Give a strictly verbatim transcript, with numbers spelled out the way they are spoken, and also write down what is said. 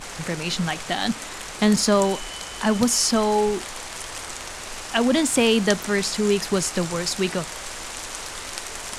information like that. And so I was so, I wouldn't say the first two weeks was the worst week of